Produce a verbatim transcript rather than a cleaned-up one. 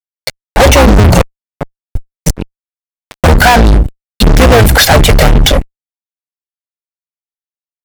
Pociąg był rukami i tyłem w kształcie tęczy.